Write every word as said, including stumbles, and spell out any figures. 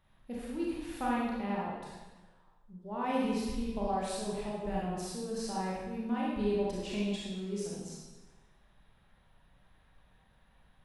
If we can find out why these people are so hell-bent on suicide, we might be able to change the reasons.